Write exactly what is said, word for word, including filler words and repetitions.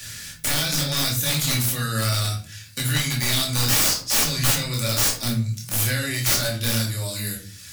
Guys, I want to thank you for uh, agreeing to be on this silly show with us. I'm very excited to have you all here.